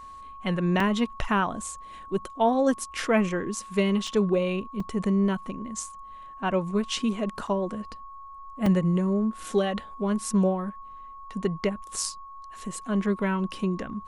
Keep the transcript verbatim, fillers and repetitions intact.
and the magic palace, with all its treasures, vanished away into the nothingness out of which he had called it, and the gnome fled once more to the depths of his underground kingdom.